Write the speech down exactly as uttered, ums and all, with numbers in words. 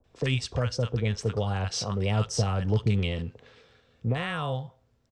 face pressed up against the glass on the outside looking in. Now,